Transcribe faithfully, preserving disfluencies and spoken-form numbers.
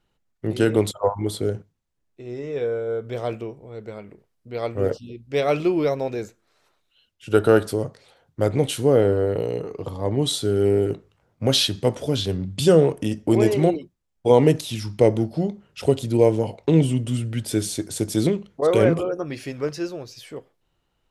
Ok, Et, Gonzalo Ramos, ouais. et euh, Beraldo. Ouais, Beraldo. Beraldo Ouais, qui est... Beraldo ou Hernandez. je suis d'accord avec toi. Maintenant, tu vois, euh, Ramos, euh, moi, je sais pas pourquoi j'aime bien. Et honnêtement, Ouais, pour un mec qui joue pas beaucoup, je crois qu'il doit avoir onze ou douze buts cette, cette saison. ouais, C'est quand ouais, même bien. ouais, non, mais il fait une bonne saison, c'est sûr.